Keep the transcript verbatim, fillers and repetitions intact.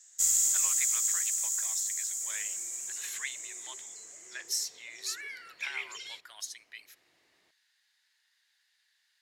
A lot of people approach podcasting as a way, as a freemium model. Let's use the power of podcasting being